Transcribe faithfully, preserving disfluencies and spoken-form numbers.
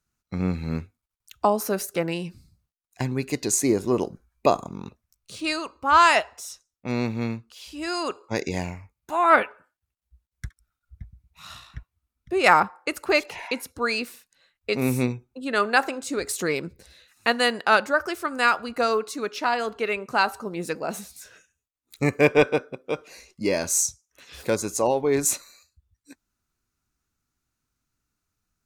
Mm-hmm. Also skinny. And we get to see his little bum. Cute butt. Mm-hmm. Cute. But yeah. Butt. But yeah, it's quick. It's brief. It's, mm-hmm. you know, nothing too extreme. And then uh, directly from that, we go to a child getting classical music lessons. Yes. Because it's always...